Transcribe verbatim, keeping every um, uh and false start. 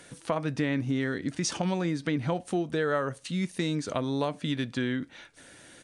Father Dan here. If this homily has been helpful, there are a few things I'd love for you to do.